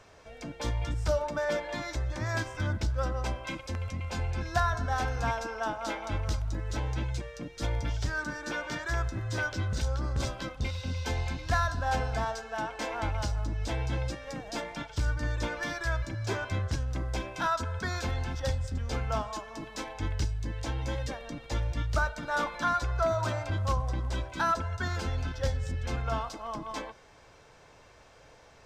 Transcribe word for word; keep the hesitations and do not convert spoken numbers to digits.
So many years ago, la la la la. La la la la. I've been in chains too long, but now I'm going home. I've been in chains too long.